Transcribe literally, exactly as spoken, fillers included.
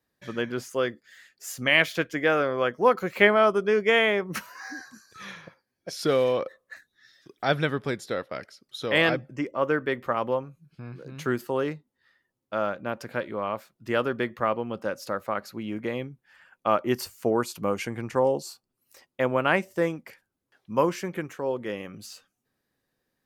and they just like smashed it together. Like, look, we came out with a new game. So I've never played Star Fox. So and I... the other big problem, mm-hmm. truthfully, uh, not to cut you off, the other big problem with that Star Fox Wii U game, uh, it's forced motion controls. And when I think motion control games,